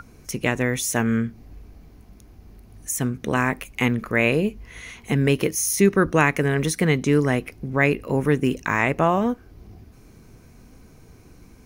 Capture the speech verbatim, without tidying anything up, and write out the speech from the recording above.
together some some black and gray and make it super black. And then I'm just going to do like right over the eyeball.